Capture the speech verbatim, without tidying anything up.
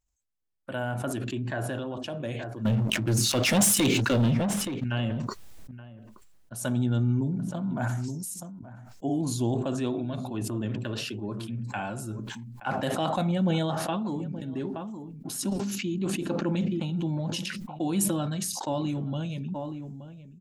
pra fazer, porque em casa era lote aberto, né? Tipo, só tinha cerca, né? Tinha cerca na época. Na época. Essa menina nunca mais, nunca mais ousou fazer alguma coisa. Eu lembro que ela chegou aqui em casa, até falar com a minha mãe, ela falou, entendeu? O seu filho fica prometendo um monte de coisa lá na escola, e o mãe é minha, e o mãe é minha.